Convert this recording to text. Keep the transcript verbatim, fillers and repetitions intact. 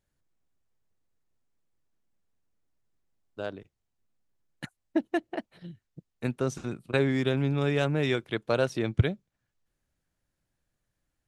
Dale. Entonces, revivir el mismo día mediocre para siempre.